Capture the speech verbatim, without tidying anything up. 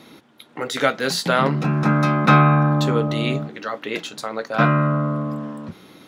once you got this down to a D, like a drop D, it should sound like that.